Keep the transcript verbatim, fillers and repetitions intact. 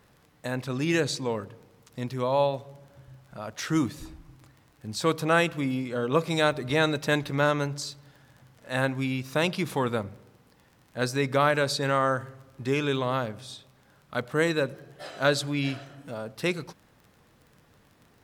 and to lead us, Lord, into all uh, truth. And so tonight we are looking at, again, the Ten Commandments, and we thank you for them as they guide us in our daily lives. I pray that as we uh, take a